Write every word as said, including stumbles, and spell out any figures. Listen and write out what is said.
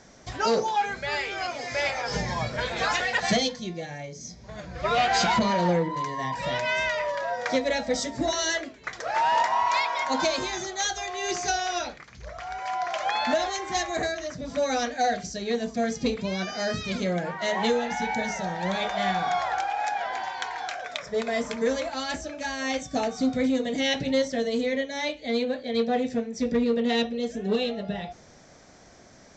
No water for you! Thank you, guys. Shaquan alerted me to that fact. Give it up for Shaquan. Okay, here's another new song. No one's ever heard this before on Earth, so you're the first people on Earth to hear a new M C Chris song right now. It's made by some really awesome guys called Superhuman Happiness. Are they here tonight? Anybody, anybody from Superhuman Happiness? And way in the back.